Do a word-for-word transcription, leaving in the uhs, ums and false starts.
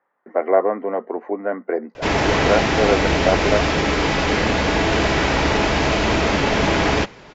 Parlàvem d'una profunda empremta, un rastre detectable